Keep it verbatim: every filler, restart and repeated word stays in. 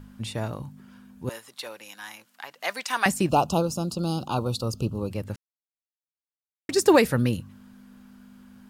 show with Jody, and I, I every time I see that type of sentiment, I wish those people would get the f- just away from me.